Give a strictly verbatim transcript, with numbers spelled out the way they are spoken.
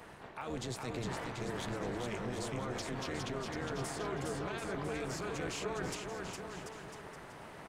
I was just thinking, just thinking there's no way Miss March can change her appearance so dramatically in such a short...